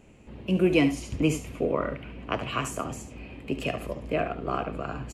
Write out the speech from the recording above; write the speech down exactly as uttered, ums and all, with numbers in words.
ingredients list for other hot sauce. Be careful. There are a lot of uh,